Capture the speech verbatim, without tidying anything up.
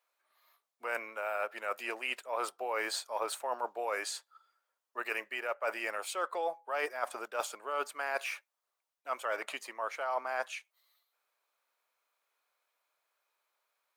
when uh, you know the elite, all his boys, all his former boys, were getting beat up by the Inner Circle, right after the Dustin Rhodes match. I'm sorry, the Q T Marshall match.